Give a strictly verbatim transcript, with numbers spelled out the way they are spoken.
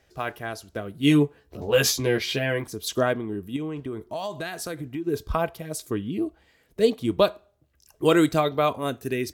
podcast without you, the listener, sharing, subscribing, reviewing, doing all that so I could do this podcast for you. Thank you. But what are we talking about on today's